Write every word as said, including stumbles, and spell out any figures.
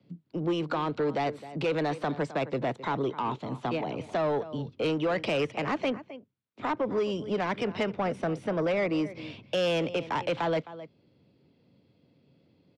we've gone through that's given us some perspective that's probably off in some yeah. way. So in your case, and I think probably, you know, I can pinpoint some similarities in if I, if I let